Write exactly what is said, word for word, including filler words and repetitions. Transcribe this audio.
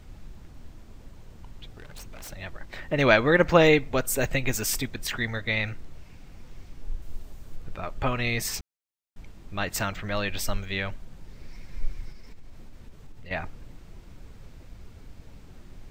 It's the best thing ever. Anyway, we're gonna play what's I think is a stupid screamer game about ponies. Might sound familiar to some of you. Yeah.